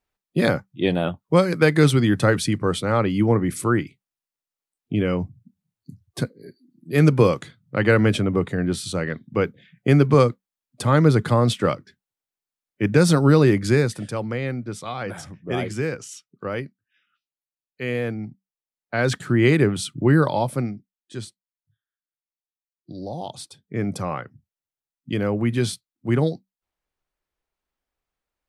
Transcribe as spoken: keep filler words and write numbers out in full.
Yeah. You know? Well, that goes with your type C personality. You want to be free. You know, t- in the book, I got to mention the book here in just a second, but in the book, time is a construct. It doesn't really exist until man decides right. it exists, right? And as creatives, we're often just lost in time. You know, we just, we don't,